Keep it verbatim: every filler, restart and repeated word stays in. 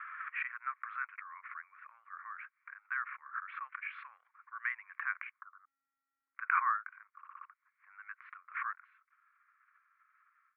She had not presented her offering with all her heart, and therefore her selfish soul, remaining attached to the bit hard and in the midst of the furnace.